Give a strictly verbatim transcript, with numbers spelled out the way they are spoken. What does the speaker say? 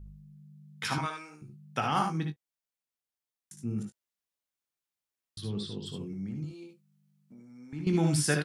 kann man da mit so, so, so ein Mini, Minimum-Set